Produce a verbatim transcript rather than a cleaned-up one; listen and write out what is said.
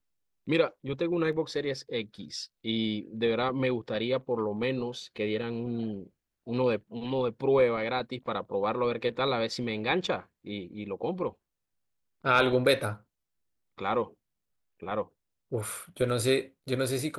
Mira, yo tengo una Xbox Series X y de verdad me gustaría por lo menos que dieran un, uno de, uno de prueba gratis para probarlo, a ver qué tal, a ver si me engancha y, y lo compro. ¿A algún beta? Claro, claro. Uf, yo no sé, yo no sé si